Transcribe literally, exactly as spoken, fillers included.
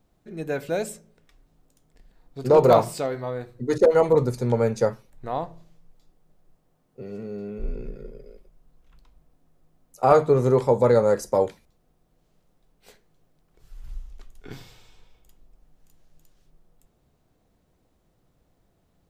Nie defles. To dobra. Dwa strzały mamy. Wyciągam brudy w tym momencie. No. Hmm. Artur wyruchał Wariana jak spał.